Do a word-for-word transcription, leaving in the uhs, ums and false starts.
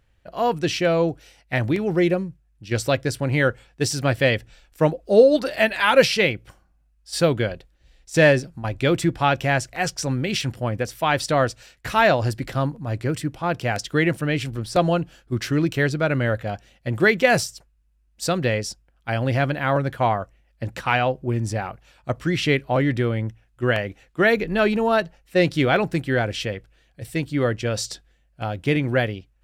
of the show, and we will read them just like this one here. This is my fave. From Old and Out of Shape. So good. Says, my go-to podcast, exclamation point. That's five stars. Kyle has become my go-to podcast. Great information from someone who truly cares about America. And great guests. Some days, I only have an hour in the car, and Kyle wins out. Appreciate all you're doing, Greg. Greg, no, you know what? Thank you. I don't think you're out of shape. I think you are just uh, getting ready